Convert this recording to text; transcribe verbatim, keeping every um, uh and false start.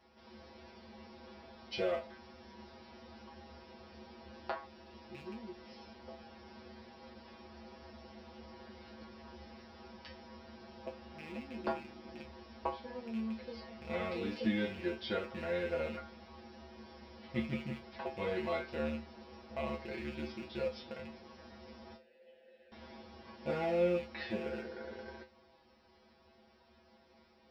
Jack. Mm-hmm. Well, at least you didn't get checkmated. Wait, my turn. Oh, okay, you're just adjusting. Okay.